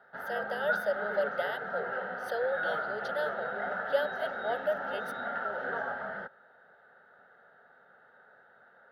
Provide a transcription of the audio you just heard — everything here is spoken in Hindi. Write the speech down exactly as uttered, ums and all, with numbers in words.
सरदार सरोवर डैम हो, सौनी योजना हो या फिर वाटर ग्रिड्स